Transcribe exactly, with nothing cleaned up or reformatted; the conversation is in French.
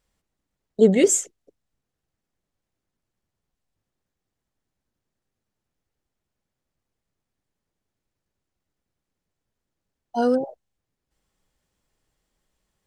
Les bus? Ah ouais.